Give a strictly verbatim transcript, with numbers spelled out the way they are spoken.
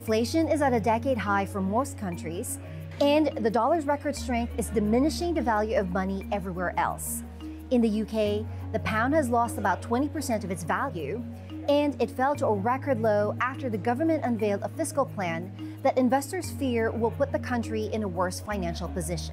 Inflation is at a decade high for most countries, and the dollar's record strength is diminishing the value of money everywhere else. In the U K, the pound has lost about twenty percent of its value, and it fell to a record low after the government unveiled a fiscal plan that investors fear will put the country in a worse financial position.